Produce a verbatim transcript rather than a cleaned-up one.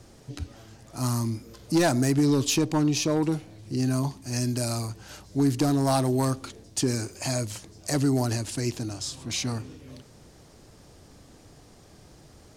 um, yeah, maybe a little chip on your shoulder, you know, and uh, we've done a lot of work to have everyone have faith in us, for sure.